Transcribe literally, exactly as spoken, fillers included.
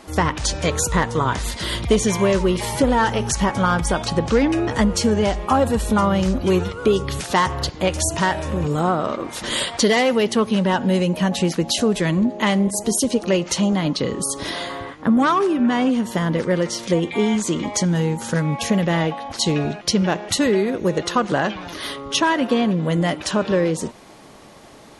Fat Expat Life. This is where we fill our expat lives up to the brim until they're overflowing with big fat expat love. Today we're talking about moving countries with children and specifically teenagers. And while you may have found it relatively easy to move from Trinidad to Timbuktu with a toddler, try it again when that toddler is